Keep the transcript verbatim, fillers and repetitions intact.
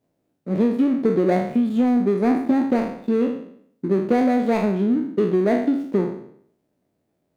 résulte de la fusion des anciens quartiers de Kalajarvi et de Lakisto.